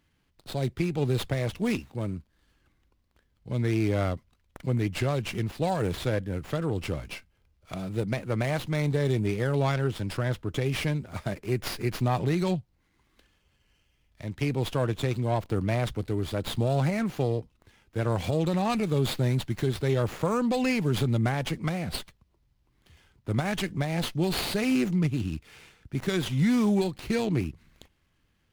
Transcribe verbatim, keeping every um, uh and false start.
It's like people this past week when when the uh, when the judge in Florida said, a federal judge, uh, the ma- the mask mandate in the airliners and transportation, uh, it's it's not legal. And people started taking off their masks, but there was that small handful that are holding on to those things because they are firm believers in the magic mask. The magic mask will save me because you will kill me.